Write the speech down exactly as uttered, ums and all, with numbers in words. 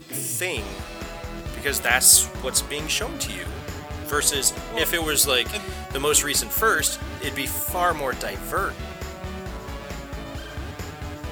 thing because that's what's being shown to you. Versus well, if it was like the most recent first, it'd be far more divert.